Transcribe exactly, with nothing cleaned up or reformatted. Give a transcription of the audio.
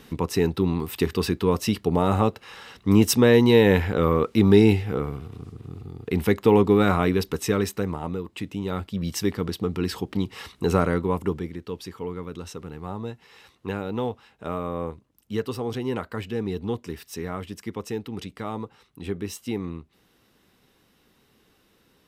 pacientům v těchto situacích pomáhat. Nicméně i my, infektologové, H I V specialisté, máme určitý nějaký výcvik, aby jsme byli schopni zareagovat v době, kdy toho psychologa vedle sebe nemáme. No, je to samozřejmě na každém jednotlivci. Já vždycky pacientům říkám, že by s tím